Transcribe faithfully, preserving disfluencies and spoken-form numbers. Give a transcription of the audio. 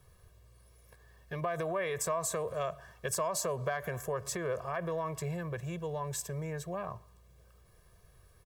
And by the way, it's also uh, it's also back and forth too. I belong to him, but he belongs to me as well.